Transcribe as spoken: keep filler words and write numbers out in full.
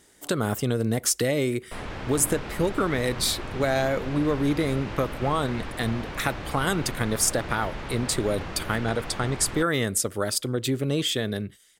Aftermath, you know, the next day was the pilgrimage where we were reading book one and had planned to kind of step out into a time out of time experience of rest and rejuvenation and